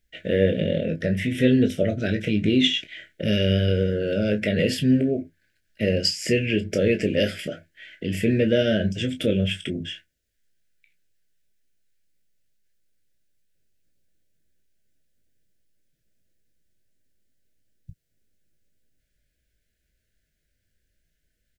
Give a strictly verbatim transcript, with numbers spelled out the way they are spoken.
آه، كان في فيلم اتفرجت عليه في الجيش. آه، كان اسمه آه، سر طاقية الإخفاء. الفيلم ده انت شفته ولا ما شفتوش؟